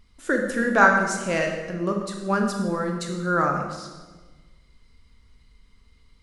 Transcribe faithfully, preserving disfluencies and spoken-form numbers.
Clifford threw back his head and looked once more into her eyes.